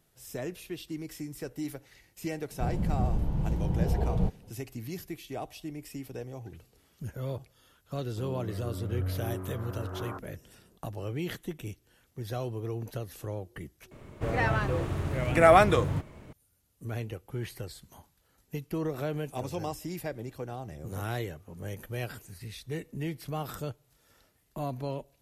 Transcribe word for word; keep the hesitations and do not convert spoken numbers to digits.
Selbstbestimmungsinitiative. Sie haben ja gesagt, habe ich mal gelesen, das sei die wichtigste Abstimmung von diesem Jahrhundert. Ja, gerade so, weil ich es also nicht gesagt habe, wo das geschrieben hat. Aber eine wichtige, weil es auch eine Grundsatzfrage gibt. Gravando. Gravando. Wir haben ja gewusst, dass wir nicht durchkommen. Aber so massiv haben wir nicht annehmen können. Nein, aber wir haben gemerkt, es ist nicht, nicht zu machen. Aber